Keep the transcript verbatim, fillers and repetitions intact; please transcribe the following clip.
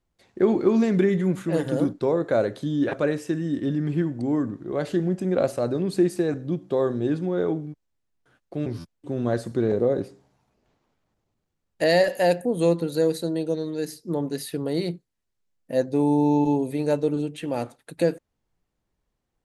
Eu, eu lembrei de um filme aqui do Aham. Thor, cara, que aparece ele, ele meio gordo. Eu achei muito engraçado. Eu não sei se é do Thor mesmo ou é o conjunto com mais super-heróis. É, é com os outros, eu, se eu não me engano, o nome desse, o nome desse filme aí é do Vingadores Ultimato. Porque